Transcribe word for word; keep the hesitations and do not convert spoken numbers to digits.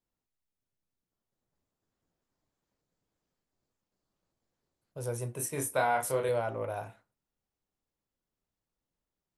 O sea, sientes que está sobrevalorada.